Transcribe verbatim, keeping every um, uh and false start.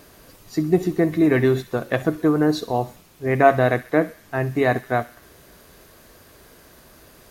Significantly reduced the effectiveness of radar-directed anti-aircraft.